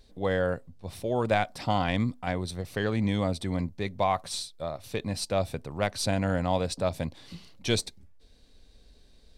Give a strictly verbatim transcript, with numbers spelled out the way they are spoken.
where before that time, I was fairly new. I was doing big box uh, fitness stuff at the rec center and all this stuff, and just